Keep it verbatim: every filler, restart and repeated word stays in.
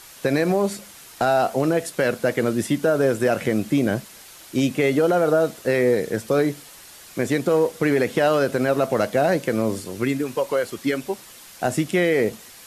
tenemos a una experta que nos visita desde Argentina y que yo la verdad eh, estoy, me siento privilegiado de tenerla por acá y que nos brinde un poco de su tiempo. Así que